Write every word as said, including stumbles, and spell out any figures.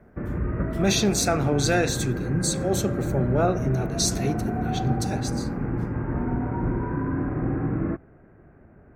Mission San Jose students also perform well in other state and national tests.